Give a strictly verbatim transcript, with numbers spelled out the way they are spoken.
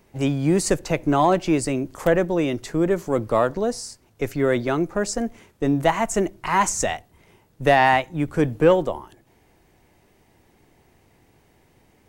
The use of technology is incredibly intuitive regardless. If you're a young person, then that's an asset that you could build on.